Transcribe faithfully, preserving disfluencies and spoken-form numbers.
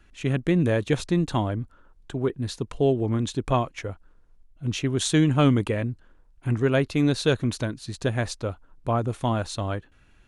She had been there just in time to witness the poor woman's departure, and she was soon home again and relating the circumstances to Hester by the fireside.